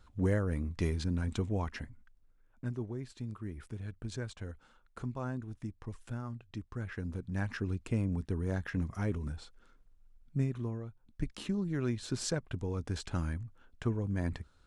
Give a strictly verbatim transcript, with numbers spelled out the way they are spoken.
wearing days and nights of watching, and the wasting grief that had possessed her, combined with the profound depression that naturally came with the reaction of idleness, made Laura peculiarly susceptible at this time to romantic